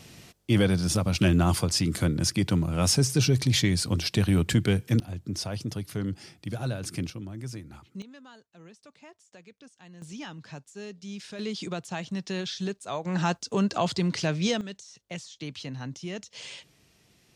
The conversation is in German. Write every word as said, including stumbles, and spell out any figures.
Ihr werdet es aber schnell nachvollziehen können. Es geht um rassistische Klischees und Stereotype in alten Zeichentrickfilmen, die wir alle als Kind schon mal gesehen haben. Nehmen wir mal Aristocats. Da gibt es eine Siam-Katze, die völlig überzeichnete Schlitzaugen hat und auf dem Klavier mit Essstäbchen hantiert.